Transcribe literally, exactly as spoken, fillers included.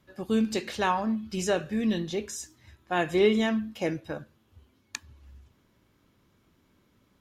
Der berühmte Clown dieser Bühnenjigs war William Kempe.